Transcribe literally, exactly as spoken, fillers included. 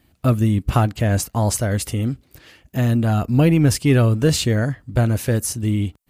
of the podcast All-Stars team. And uh, Mighty Mosquito this year benefits the